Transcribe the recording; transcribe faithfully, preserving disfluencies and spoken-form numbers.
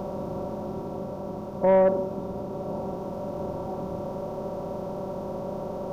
और